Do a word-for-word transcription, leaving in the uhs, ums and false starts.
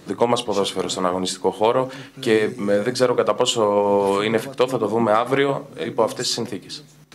δικό μας ποδόσφαιρο στον αγωνιστικό χώρο και δεν ξέρω κατά πόσο είναι εφικτό, θα το δούμε αύριο υπό αυτές τις συνθήκες.